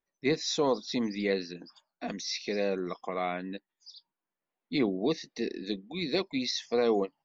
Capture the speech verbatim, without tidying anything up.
Di ṣṣuṛet imedyazen, amsekrar n Leqran iwet-d deg wid akk yessefrawen.